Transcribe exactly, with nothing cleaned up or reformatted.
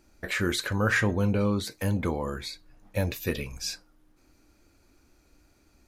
Manufactures commercial windows and doors and fittings.